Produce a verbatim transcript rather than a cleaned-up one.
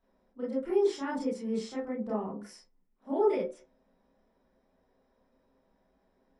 But the prince shouted to his shepherd dogs, "Hold it!"